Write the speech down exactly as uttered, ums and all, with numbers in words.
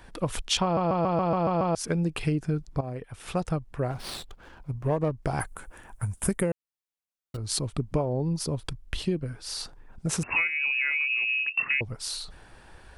of charts indicated by a flatter breast, a broader back, and thicker of the bones of the pubis. This is pelvis.